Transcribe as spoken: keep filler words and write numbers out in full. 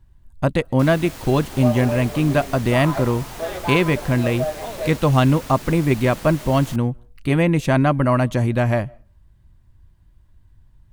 ਅਤੇ ਉਹਨਾਂ ਦੀ ਖੋਜ ਇੰਜਣ ਰੈਂਕਿੰਗ ਦਾ ਅਧਿਐਨ ਕਰੋ ਇਹ ਵੇਖਣ ਲਈ ਕਿ ਤੁਹਾਨੂੰ ਆਪਣੀ ਵਿਗਿਆਪਨ ਪਹੁੰਚ ਨੂੰ ਕਿਵੇਂ ਨਿਸ਼ਾਨਾ ਬਣਾਉਣਾ ਚਾਹੀਦਾ ਹੈ।